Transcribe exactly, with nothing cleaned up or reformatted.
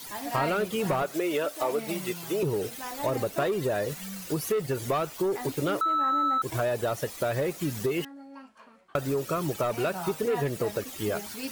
हालांकि बाद में यह अवधि जितनी हो और बताई जाए उससे जज्बात को उतना उठाया जा सकता है कि देश वादियों का मुकाबला कितने घंटों तक किया।